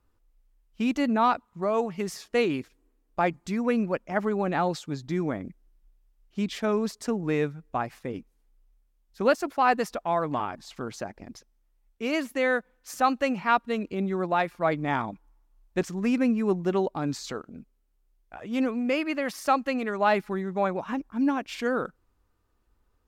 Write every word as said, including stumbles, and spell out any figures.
He did not grow his faith by doing what everyone else was doing. He chose to live by faith. So let's apply this to our lives for a second. Is there something happening in your life right now that's leaving you a little uncertain? Uh, you know, maybe there's something in your life where you're going, well, I'm, I'm not sure.